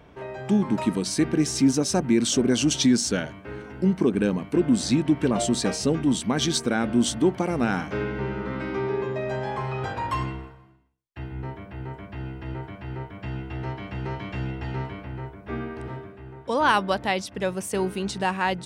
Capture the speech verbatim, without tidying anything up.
Tudo o que você precisa saber sobre a Justiça. Um programa produzido pela Associação dos Magistrados do Paraná. Olá, boa tarde para você, ouvinte da Rádio